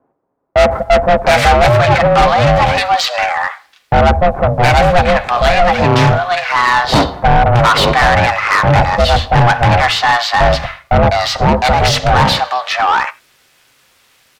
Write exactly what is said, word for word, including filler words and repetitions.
Never forget believe that he was fair. Never forget believe that he truly has prosperity and happiness, and what Peter says as is inexpressible joy.